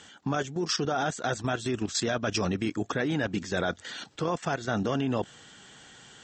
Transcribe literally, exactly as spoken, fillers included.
مجبور شده است از مرز روسیه به جانب اوکراین بگذرد تا فرزندان ناب